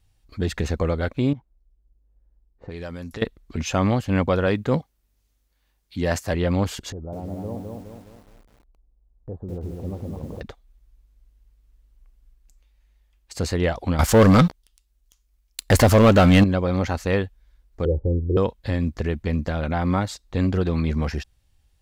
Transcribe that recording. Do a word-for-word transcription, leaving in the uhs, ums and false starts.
Veis que se coloca aquí. Seguidamente pulsamos en el cuadradito y ya estaríamos separando estos dos sistemas en concreto. Esta sería una forma. Esta forma también la podemos hacer, por ejemplo, entre pentagramas dentro de un mismo sistema.